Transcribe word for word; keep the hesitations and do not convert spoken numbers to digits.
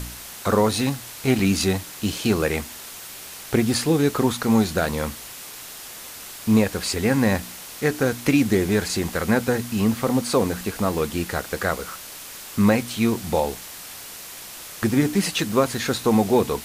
Рози, Элизе и Хиллари. Предисловие к русскому изданию. Метавселенная — это три дэ-версия интернета и информационных технологий как таковых. Мэтью Болл. К две тысячи двадцать шестому году